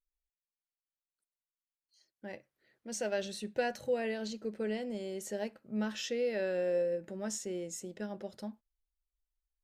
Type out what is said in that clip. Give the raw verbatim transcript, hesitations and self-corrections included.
Ouais. Moi, ça va, je suis pas trop allergique au pollen et c'est vrai que marcher, euh, pour moi, c'est c'est hyper important.